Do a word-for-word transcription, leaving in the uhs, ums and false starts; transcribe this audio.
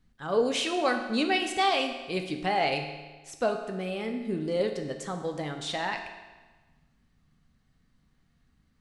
"Oh, sure, you may stay, if you pay," spoke the man who lived in the tumble-down shack.